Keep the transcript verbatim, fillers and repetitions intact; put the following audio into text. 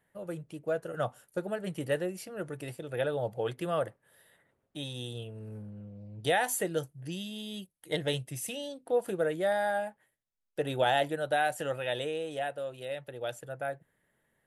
o veinticuatro, no, fue como el veintitrés de diciembre porque dejé el regalo como por última hora. Y mm, ya se los di el veinticinco, fui para allá, pero igual yo notaba, se los regalé, ya todo bien, pero igual se notaba.